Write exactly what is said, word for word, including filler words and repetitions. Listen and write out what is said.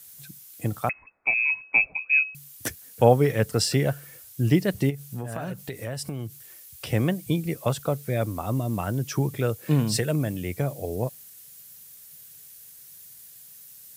en ret, hvor vi adresserer lidt af det, hvorfor ja. det er sådan, kan man egentlig også godt være meget, meget, meget naturglad, mm. selvom man ligger over